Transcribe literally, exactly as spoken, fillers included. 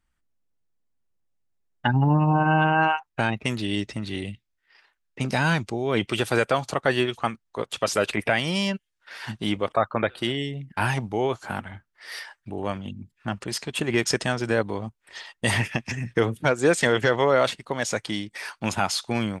Ah, tá, entendi, entendi. Entendi. Ah, boa. E podia fazer até um trocadilho com, a, com, tipo, a cidade que ele tá indo e botar quando aqui. Ai, boa, cara. Boa, amigo. Ah, por isso que eu te liguei, que você tem umas ideias boas. Eu vou fazer assim, eu já vou, eu acho que começar aqui uns rascunhos